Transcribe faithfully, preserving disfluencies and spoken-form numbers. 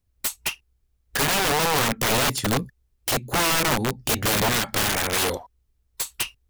Karala me wang pa Yecu kikwaro i dwe me apar aryo.